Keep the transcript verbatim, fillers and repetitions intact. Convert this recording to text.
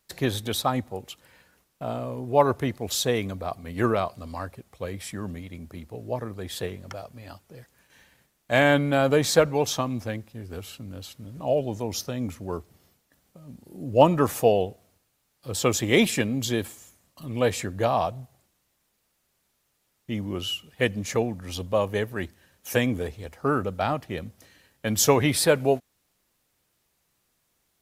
his disciples, uh, what are people saying about me? You're out in the marketplace, you're meeting people. What are they saying about me out there? And uh, they said, well, some think you're this and this. And all of those things were um, wonderful associations, if unless you're God. He was head and shoulders above everything they had heard about him. And so he said, well,